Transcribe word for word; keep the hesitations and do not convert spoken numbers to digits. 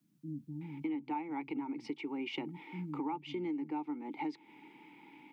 mm-hmm. in a dire economic situation. Mm-hmm. Corruption in the government has